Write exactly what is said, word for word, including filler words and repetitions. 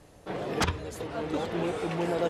În mână